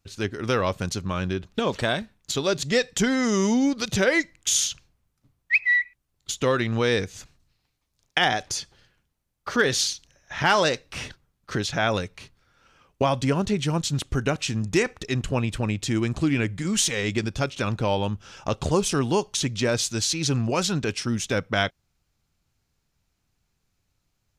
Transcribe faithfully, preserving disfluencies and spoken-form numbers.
They're, they're offensive minded. Okay. So let's get to the takes. Starting with at Chris Halleck. Chris Halleck. While Deontay Johnson's production dipped in twenty twenty-two, including a goose egg in the touchdown column, a closer look suggests the season wasn't a true step back.